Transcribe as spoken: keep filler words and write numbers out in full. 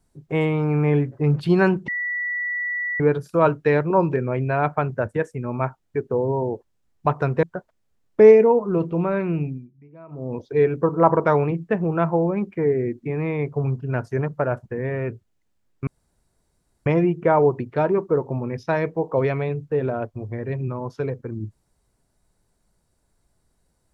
En el, en China antiguo, universo alterno donde no hay nada fantasía, sino más que todo bastante, pero lo toman, digamos, el, pro- la protagonista es una joven que tiene como inclinaciones para ser médica, boticario, pero como en esa época obviamente las mujeres no se les permitía